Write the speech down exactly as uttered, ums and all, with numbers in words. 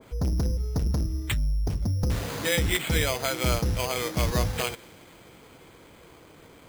Yeah, usually I'll have a, I'll have a, a rough time.